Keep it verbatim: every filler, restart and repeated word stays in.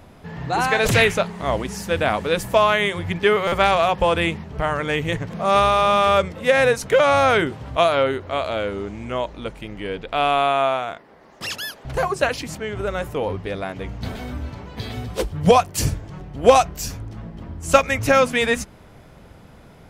I was going to say something. Oh, we slid out, but that's fine. We can do it without our body, apparently. um, yeah, let's go. Uh-oh, uh-oh. Not looking good. Uh, that was actually smoother than I thought it would be a landing. What? What? Something tells me this...